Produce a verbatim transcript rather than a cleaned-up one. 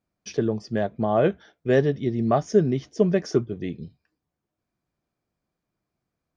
Alleinstellungsmerkmal werdet ihr die Masse nicht zum Wechsel bewegen.